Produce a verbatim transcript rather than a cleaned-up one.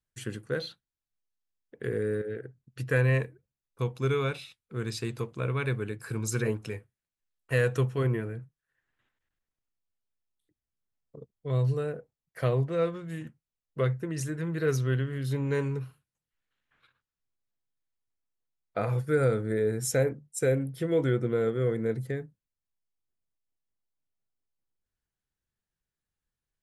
çocuklar. Ee, Bir tane topları var. Öyle şey toplar var ya, böyle kırmızı renkli. E, top oynuyorlar. Valla kaldı abi, bir baktım izledim, biraz böyle bir hüzünlendim. Abi abi sen sen kim oluyordun abi oynarken?